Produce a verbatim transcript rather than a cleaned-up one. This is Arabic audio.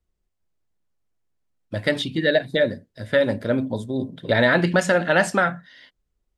ما كانش كده، لا فعلا فعلا كلامك مظبوط. يعني عندك مثلا، انا اسمع